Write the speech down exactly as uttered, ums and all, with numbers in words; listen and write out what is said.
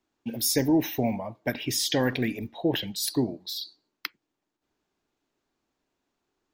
of several former but historically important schools.